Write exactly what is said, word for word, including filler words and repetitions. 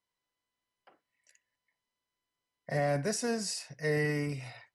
And this is a